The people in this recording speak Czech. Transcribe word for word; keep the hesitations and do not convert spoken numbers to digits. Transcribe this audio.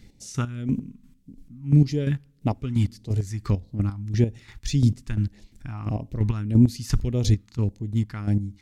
se může naplnit to riziko. Znamená, může přijít ten problém, nemusí se podařit to podnikání,